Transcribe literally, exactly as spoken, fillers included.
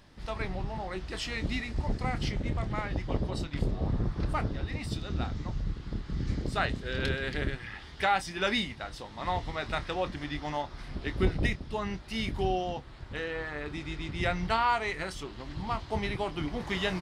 avremo l'onore e il piacere di rincontrarci e di parlare di qualcosa di buono. Infatti all'inizio dell'anno, sai, eh, casi della vita, insomma, no? Come tante volte mi dicono, è quel detto antico eh, di, di, di andare, adesso ma poi mi ricordo più, comunque gli